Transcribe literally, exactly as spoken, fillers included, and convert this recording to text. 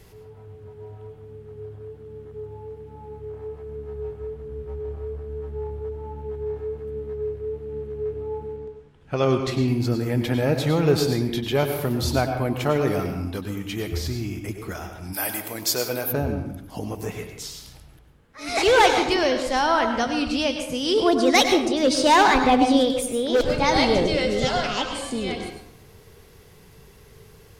Hello, teens on the internet. You're listening to Jeff from Snack Point Charlie on W G X C Acra ninety point seven F M, home of the hits. Would you like to do a show on W G X C? Would you like to do a show on W G X C? Would you like to do a show on W G X C?